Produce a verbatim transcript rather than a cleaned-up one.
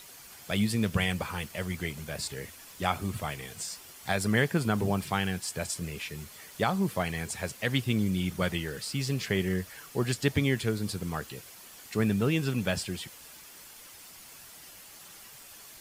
by using the brand behind every great investor, Yahoo Finance. As America's number one finance destination, Yahoo Finance has everything you need, whether you're a seasoned trader or just dipping your toes into the market. Join the millions of investors who